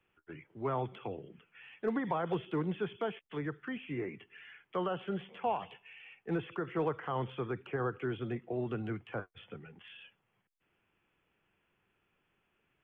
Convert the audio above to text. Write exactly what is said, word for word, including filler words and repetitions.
well told. And we Bible students especially appreciate the lessons taught in the scriptural accounts of the characters in the Old and New Testaments.